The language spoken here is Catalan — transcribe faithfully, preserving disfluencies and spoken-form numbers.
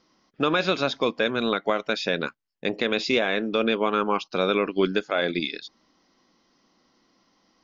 Només els escoltem en la quarta escena, en què Messiaen dóna bona mostra de l'orgull de fra Elies.